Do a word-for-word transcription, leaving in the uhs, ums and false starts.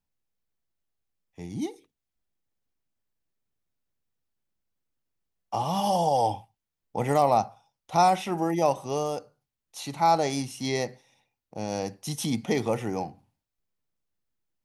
诶，哦，我知道了，它是不是要和其他的一些呃机器配合使用？